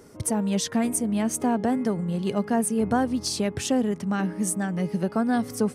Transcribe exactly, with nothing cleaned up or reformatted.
Mieszkańcy miasta będą mieli okazję bawić się przy rytmach znanych wykonawców